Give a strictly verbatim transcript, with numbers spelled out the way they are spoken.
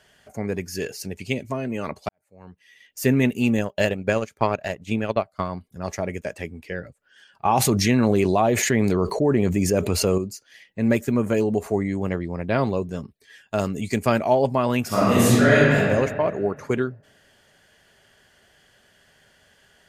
platform that exists. And if you can't find me on a platform, send me an email at embellishpod at gmail dot com, and I'll try to get that taken care of. I also generally live stream the recording of these episodes and make them available for you whenever you want to download them. Um, you can find all of my links on Instagram, embellishpod, or Twitter.